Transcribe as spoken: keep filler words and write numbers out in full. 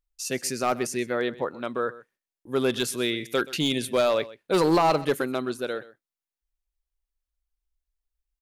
Six is obviously a very important number religiously. Thirteen as well. Like, there's a lot of different numbers that are